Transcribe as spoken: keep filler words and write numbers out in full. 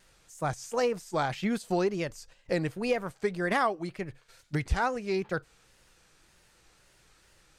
slash slaves slash useful idiots. And if we ever figure it out, we could retaliate or